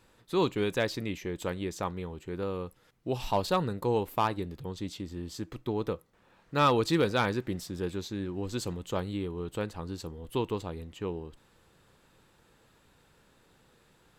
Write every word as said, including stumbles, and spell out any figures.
所以我觉得在心理学专业上面，我觉得我好像能够发言的东西其实是不多的。那我基本上还是秉持着就是我是什么专业，我的专长是什么，我做多少研究，